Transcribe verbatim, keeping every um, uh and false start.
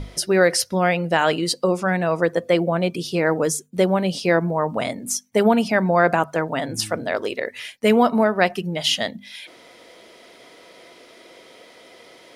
So we were exploring values over and over that they wanted to hear was they want to hear more wins. They want to hear more about their wins from their leader. They want more recognition.